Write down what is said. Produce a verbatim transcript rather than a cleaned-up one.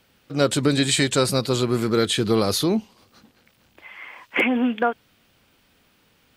No, czy będzie dzisiaj czas na to, żeby wybrać się do lasu? No.